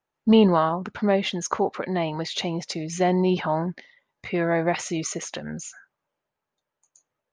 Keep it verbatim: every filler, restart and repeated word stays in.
Meanwhile, the promotion's corporate name was changed to Zen Nihon Puroresu Systems.